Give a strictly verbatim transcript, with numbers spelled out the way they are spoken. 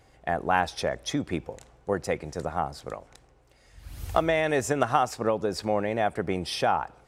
At last check, two people were taken to the hospital. A man is in the hospital this morning after being shot.